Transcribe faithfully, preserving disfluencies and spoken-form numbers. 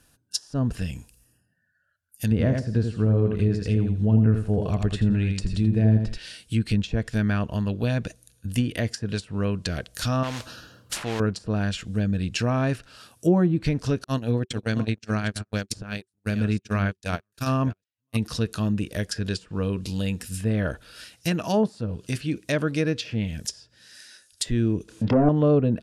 something. And the Exodus Road is a wonderful opportunity to do that. You can check them out on the web, the exodus road dot com forward slash Remedy Drive, or you can click on over to Remedy Drive's website, remedy drive dot com, and click on the Exodus Road link there. And also, if you ever get a chance to download an